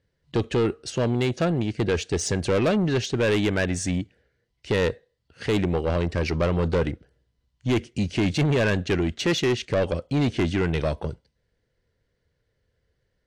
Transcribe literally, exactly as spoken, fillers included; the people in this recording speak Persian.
دکتر سوامینیتان میگه که داشته سنترالاین میذاشته برای یه مریضی که خیلی موقع ها این تجربه رو ما داریم. یک ای کی جی میارن جلوی چشش که آقا این ای کی جی رو نگاه کن.